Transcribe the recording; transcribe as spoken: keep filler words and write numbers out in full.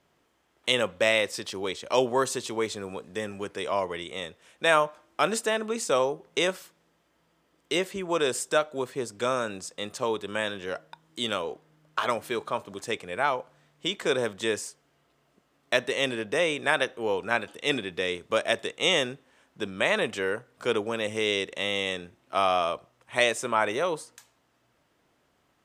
in a bad situation, a worse situation than what they already in. Now, understandably so, if if he would have stuck with his guns and told the manager, you know, I don't feel comfortable taking it out, he could have just, at the end of the day, not at well, not at the end of the day, but at the end, the manager could have went ahead and uh, had somebody else